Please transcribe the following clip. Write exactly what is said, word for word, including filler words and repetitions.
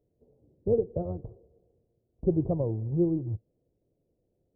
You know that Eric could become a really